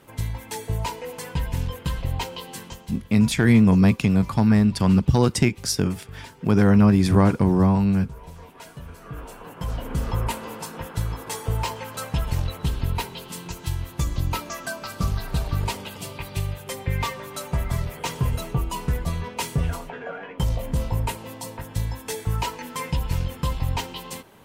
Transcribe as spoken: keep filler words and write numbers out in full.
entering or making a comment on the politics of whether or not he's right or wrong.